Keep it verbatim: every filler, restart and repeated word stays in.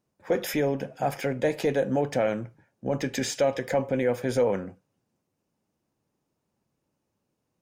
Whitfield, after a decade at Motown, wanted to start a company of his own.